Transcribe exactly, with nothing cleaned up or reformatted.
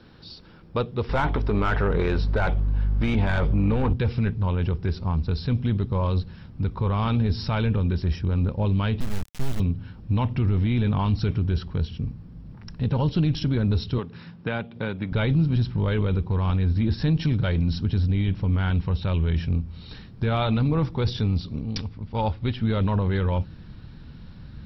But the fact of the matter is that we have no definite knowledge of this answer, simply because the Quran is silent on this issue and the Almighty has chosen not to reveal an answer to this question. It also needs to be understood that uh, the guidance which is provided by the Quran is the essential guidance which is needed for man for salvation. There are a number of questions of which we are not aware of.